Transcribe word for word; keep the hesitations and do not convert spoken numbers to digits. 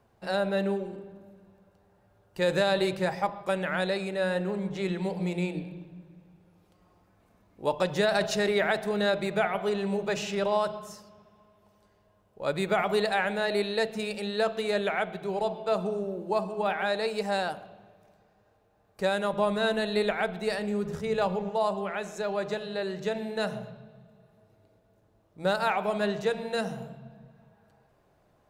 آمنوا كذلك حقا علينا ننجي المؤمنين. وقد جاءت شريعتنا ببعض المبشرات وببعض الأعمال التي إن لقي العبد ربه وهو عليها كان ضمانا للعبد أن يدخله الله عز وجل الجنة. ما أعظم الجنة